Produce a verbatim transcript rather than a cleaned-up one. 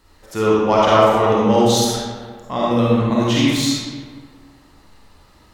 to watch out for the most on the on the Chiefs.